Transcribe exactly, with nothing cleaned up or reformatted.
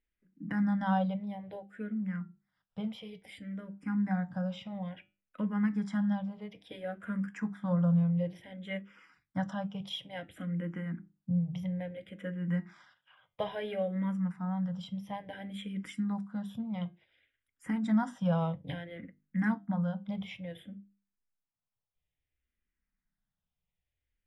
Ben hani ailemin yanında okuyorum ya. Benim şehir dışında okuyan bir arkadaşım var. O bana geçenlerde dedi ki ya kanka çok zorlanıyorum dedi. Sence yatay geçiş mi yapsam dedi. Bizim memlekete dedi. Daha iyi olmaz mı falan dedi. Şimdi sen de hani şehir dışında okuyorsun ya. Sence nasıl ya? Yani ne yapmalı? Ne düşünüyorsun?